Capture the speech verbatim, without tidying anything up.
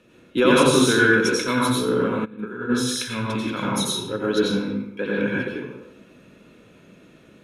He also served as councillor on Inverness County Council representing Bendigo.